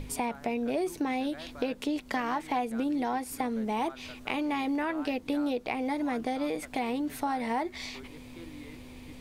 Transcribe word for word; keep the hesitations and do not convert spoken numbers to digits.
What's happened is my little calf has been lost somewhere and I am not getting it, and her mother is crying for her.